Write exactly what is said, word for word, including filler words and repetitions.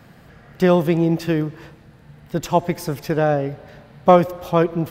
delving into the topics of today, both potent